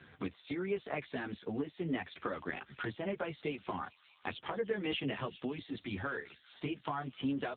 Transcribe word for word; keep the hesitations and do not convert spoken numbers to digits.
with SiriusXM's Listen Next program, presented by State Farm. As part of their mission to help voices be heard, State Farm teamed up